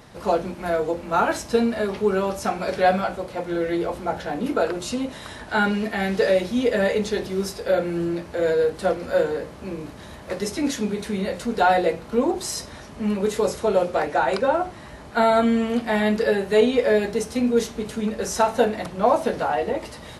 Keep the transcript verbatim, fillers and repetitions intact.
called uh, Marston, uh, who wrote some uh, grammar and vocabulary of Makrani, Baluchi, um, and uh, he uh, introduced um, uh, term, uh, a distinction between uh, two dialect groups, um, which was followed by Geiger, um, and uh, they uh, distinguished between a southern and northern dialect,